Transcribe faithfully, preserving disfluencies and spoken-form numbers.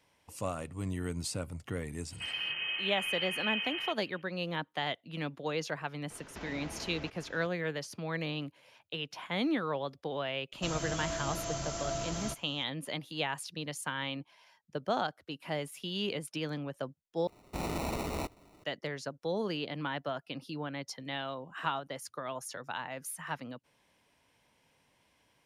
when you're in the seventh grade, isn't it? Yes, it is. And I'm thankful that you're bringing up that, you know, boys are having this experience too, because earlier this morning, a ten-year-old boy came over to my house with the book in his hands, and he asked me to sign the book because he is dealing with a bull, that there's a bully in my book, and he wanted to know how this girl survives having a